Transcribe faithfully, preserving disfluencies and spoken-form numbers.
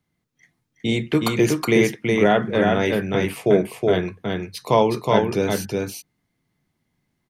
He took he his took plate, his plate, grabbed a knife and fork, and, and scowled, scowled at this.